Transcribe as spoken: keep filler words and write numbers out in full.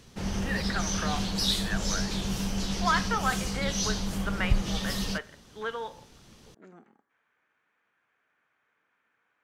Did it come across to me that way? Well, I felt like it did with the main woman, but little